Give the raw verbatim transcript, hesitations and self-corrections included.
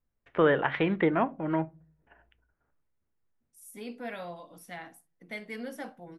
Esto de la gente, ¿no? ¿O no? Sí, pero, o sea, te entiendo ese punto.